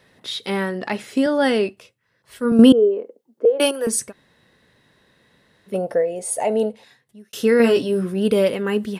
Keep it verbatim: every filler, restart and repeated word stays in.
And I feel like, for me, dating this guy, Grace, I mean, you hear it, you read it, it might be